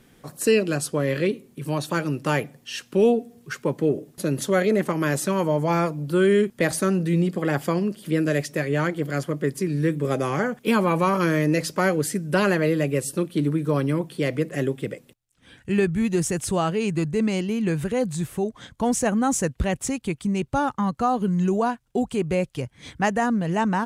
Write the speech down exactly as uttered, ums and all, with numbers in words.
Sortir de la soirée, ils vont se faire une tête. Je suis pour ou je suis pas pour. C'est une soirée d'information. On va voir deux personnes d'Unis pour la faune qui viennent de l'extérieur, qui est François Petit et Luc Brodeur. Et on va avoir un expert aussi dans la vallée de la Gatineau, qui est Louis Gagnon, qui habite à l'Eau-Québec. Le but de cette soirée est de démêler le vrai du faux concernant cette pratique qui n'est pas encore une loi au Québec. Madame Lamarche